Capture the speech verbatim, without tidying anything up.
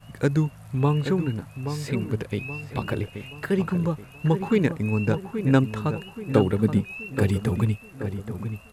ꯑꯗꯨ ꯃꯥꯡꯖꯧꯅꯅ ꯁꯤꯡꯕꯗ ꯑꯩ ꯄꯥꯈꯠꯂꯤ꯫ ꯀꯔꯤꯒꯨꯝꯕ ꯃꯈꯣꯏꯅ ꯑꯩꯉꯣꯟꯗ ꯅꯝꯊꯥꯛ ꯇꯧꯔꯕꯗꯤ ꯀꯔꯤ ꯇꯧꯒꯅꯤ?